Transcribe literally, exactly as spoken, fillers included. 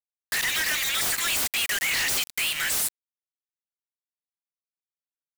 車がものすごいスピードで走っています。